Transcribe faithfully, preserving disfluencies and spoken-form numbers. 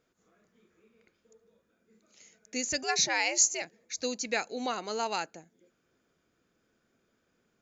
ты соглашаешься что у тебя ума маловато